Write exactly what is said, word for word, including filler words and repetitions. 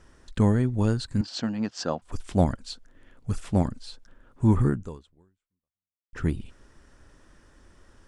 Dore was concerning itself with Florence, with Florence, who heard those words from the tree.